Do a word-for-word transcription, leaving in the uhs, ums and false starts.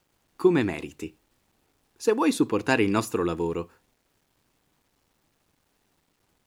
come meriti. Se vuoi supportare il nostro lavoro,